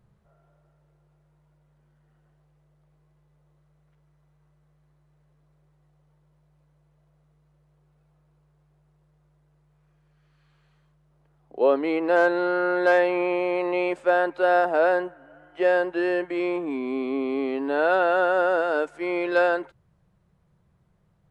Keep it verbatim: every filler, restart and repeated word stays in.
ومن الليل فتهجد به نافلة